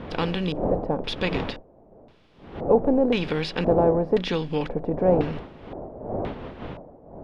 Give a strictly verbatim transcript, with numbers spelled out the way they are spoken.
underneath the tap spigot. Open the levers and allow residual water to drain.